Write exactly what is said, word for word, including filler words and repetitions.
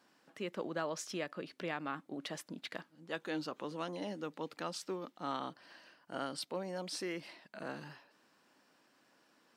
tieto udalosti ako ich priama účastníčka. Ďakujem za pozvanie do podcastu a spomínam si